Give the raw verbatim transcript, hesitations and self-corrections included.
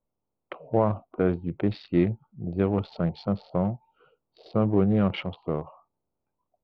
trois place du Pessier, zéro cinq cinq cents Saint-Bonnet-en-Champsaur